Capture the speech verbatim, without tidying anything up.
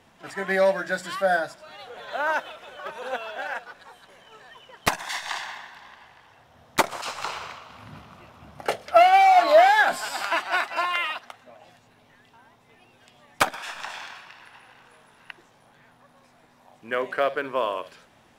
It's going to be over just as fast. Oh, yes! No cup involved.